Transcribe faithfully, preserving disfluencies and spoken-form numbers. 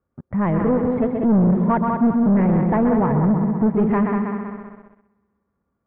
ถ่ายรูปเช็คอินฮอตฮิตในไต้หวันดูสิคะ